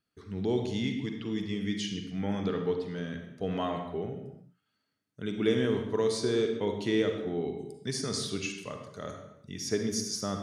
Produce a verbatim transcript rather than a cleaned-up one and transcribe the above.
технологии, които един вид ще ни помогнат да работиме по-малко. Нали, големия въпрос е, окей, ако наистина се случи това така и седмиците станат